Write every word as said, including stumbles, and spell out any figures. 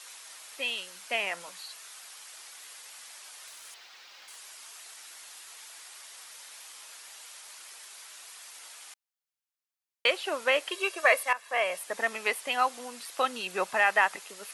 Sim, temos. Deixa eu ver que dia que vai ser a festa, pra mim ver se tem algum disponível para a data que você